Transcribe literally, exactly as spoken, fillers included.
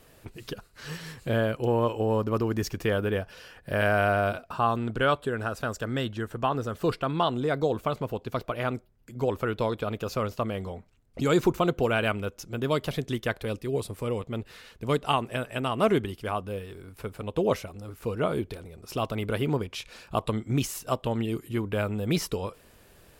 eh, och, och det var då vi diskuterade det. Eh, han bröt ju den här svenska major-förbannelsen. Första manliga golfaren som har fått, det är faktiskt bara en golfare uttaget, Annika Sörenstam en gång. Jag är fortfarande på det här ämnet, men det var kanske inte lika aktuellt i år som förra året. Men det var ett an, en, en annan rubrik vi hade för, för något år sedan, förra utdelningen. Zlatan Ibrahimovic, att de, miss, att de gjorde en miss då.